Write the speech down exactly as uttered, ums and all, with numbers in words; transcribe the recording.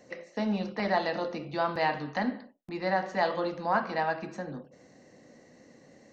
zein irteera lerrotik joan behar duten, bideratze algoritmoak erabakitzen du.